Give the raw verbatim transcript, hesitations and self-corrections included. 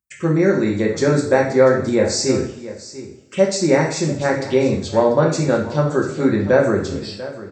Premier League at Joe's Backyard D F C. Catch the action-packed games while munching on comfort food and beverages.